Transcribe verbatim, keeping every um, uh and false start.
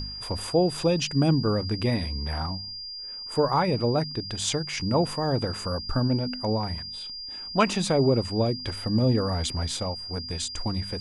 A full-fledged member of the gang now, for I had elected to search no farther for a permanent alliance, much as I would have liked to familiarize myself with this twenty-fifth